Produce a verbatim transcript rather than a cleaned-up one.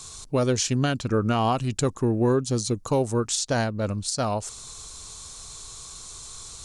Whether she meant it or not, he took her words as a covert stab at himself.